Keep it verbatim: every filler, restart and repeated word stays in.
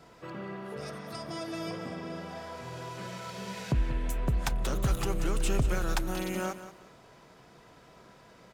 Так как люблю тебя, родная.